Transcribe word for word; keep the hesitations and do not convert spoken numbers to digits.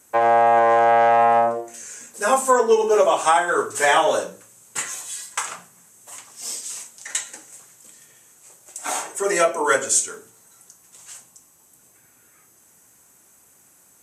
Now for a little bit of a higher ballad. For the upper register.